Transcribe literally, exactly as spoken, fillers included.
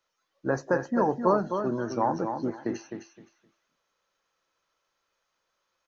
La statue repose sur une jambe qui est fléchie.